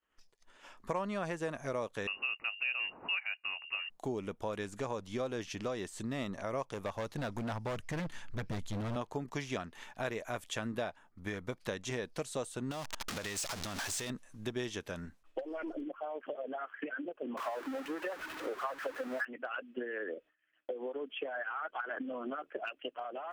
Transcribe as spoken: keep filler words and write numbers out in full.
پرانیا هزن عراق کل پارزگاه دیال جلای سنین عراق و هاتن گنهبار کرن به پیکینانا کم کجیان اری اف چنده به ببت جه ترسا سنا بریز عدنان حسین دبیجتن. والله المخاوف لا أخفي عنك المخاوف موجودة وخاصة يعني بعد ورود شائعات على أنه هناك اعتقالات.